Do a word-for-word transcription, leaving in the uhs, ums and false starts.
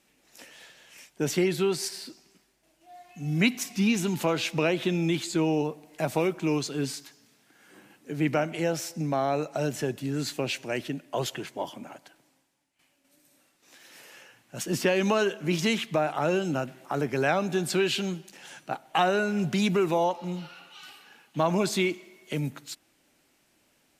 Dass Jesus mit diesem Versprechen nicht so erfolglos ist, wie beim ersten Mal, als er dieses Versprechen ausgesprochen hat. Das ist ja immer wichtig bei allen, hat alle gelernt inzwischen, bei allen Bibelworten. Man muss sie im